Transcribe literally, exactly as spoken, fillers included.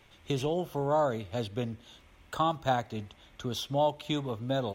His old Ferrari has been compacted to a small cube of metal.